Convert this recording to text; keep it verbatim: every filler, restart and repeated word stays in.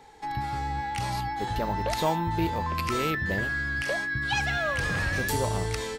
Aspettiamo che zombie. Ok, bene. Tipo, ah.